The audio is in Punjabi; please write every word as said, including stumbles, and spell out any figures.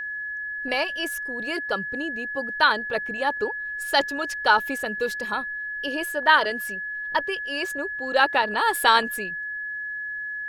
ਮੈਂ ਇਸ ਕੋਰੀਅਰ ਕੰਪਨੀ ਦੀ ਭੁਗਤਾਨ ਪ੍ਰਕਿਰਿਆ ਤੋਂ ਸੱਚਮੁੱਚ ਕਾਫ਼ੀ ਸੰਤੁਸ਼ਟ ਹਾਂ। ਇਹ ਸਧਾਰਨ ਸੀ ਅਤੇ ਇਸ ਨੂੰ ਪੂਰਾ ਕਰਨਾ ਆਸਾਨ ਸੀ।